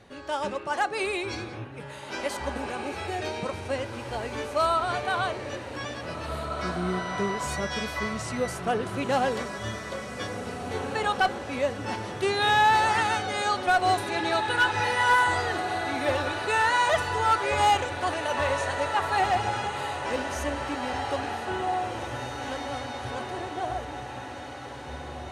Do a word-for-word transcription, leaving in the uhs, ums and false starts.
Dado para mí es como una mujer profética y fatal, pidiendo sacrificio hasta el final. Pero también tiene otra voz, tiene otra piel, y el gesto abierto de la mesa de café, el sentimiento mi flor, la mano fraternal.